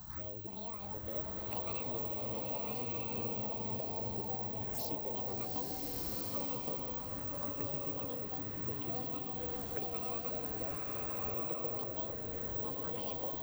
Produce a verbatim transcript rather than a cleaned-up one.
Ayo, ayo. Oke. Ke kanan. Si. Específicamente. Preparada para. Untuk